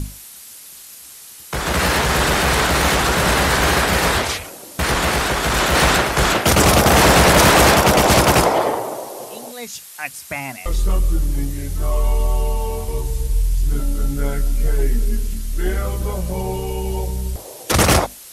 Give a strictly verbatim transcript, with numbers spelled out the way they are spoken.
English and Spanish. Something in your nose, sniffing that cage. Did you feel the hole?